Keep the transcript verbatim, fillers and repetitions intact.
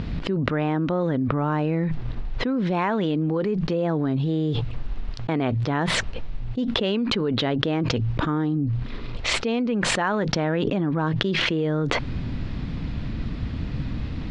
through bramble and briar, through valley and wooded dale went he, and at dusk he came to a gigantic pine, standing solitary in a rocky field.